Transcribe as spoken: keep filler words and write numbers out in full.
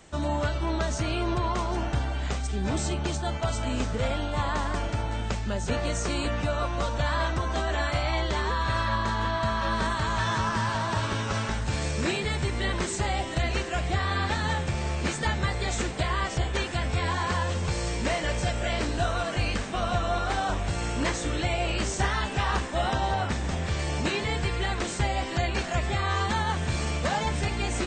Μου ακού μαζί μου, στη μουσική, στο φως, στην τρέλα, μαζί κι εσύ πιο κοντά μου τώρα έλα. Μείνε δίπλα μου σε τρελή τροχιά, κλείς τα μάτια σου κι άσε την καρδιά, με ένα ξεφρενό ρυθμό να σου λέει σ' αγαπώ. Μείνε δίπλα μου σε τρελή τροχιά, χόρεψε κι εσύ